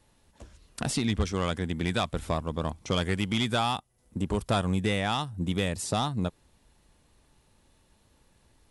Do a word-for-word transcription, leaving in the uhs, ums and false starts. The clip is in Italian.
Ah sì, lì poi ci vuole la credibilità per farlo, però. Cioè la credibilità di portare un'idea diversa da...